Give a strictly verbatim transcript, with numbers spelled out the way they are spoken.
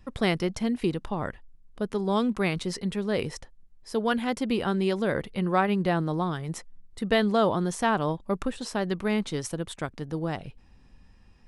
were planted ten feet apart, but the long branches interlaced, so one had to be on the alert in riding down the lines to bend low on the saddle or push aside the branches that obstructed the way.